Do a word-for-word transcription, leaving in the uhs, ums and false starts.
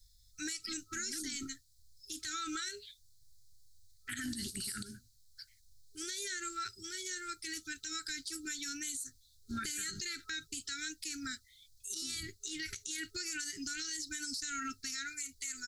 Me compró cena y estaba mal. Anda el diablo. Una yaroa, una yaroa que le faltaba cachú, mayonesa. Maca. Tenía tres papas y estaban quemadas. Y el, y, la, y el pollo lo, no lo desmenuzaron, lo pegaron entero